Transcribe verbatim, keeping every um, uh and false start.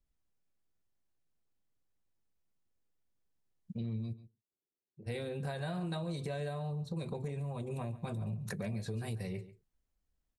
Ừ. Thì thời đó đâu có gì chơi đâu, suốt ngày coi phim thôi, nhưng mà quan trọng các bạn ngày xưa hay thiệt.